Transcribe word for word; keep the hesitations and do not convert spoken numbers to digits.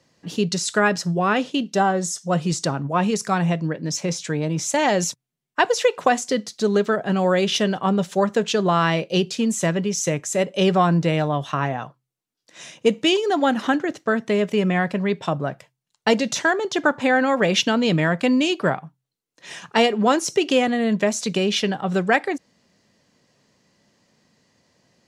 He describes why he does what he's done, why he's gone ahead and written this history. And he says, I was requested to deliver an oration on the fourth of July, eighteen seventy-six at Avondale, Ohio. It being the one hundredth birthday of the American Republic, I determined to prepare an oration on the American Negro. I at once began an investigation of the records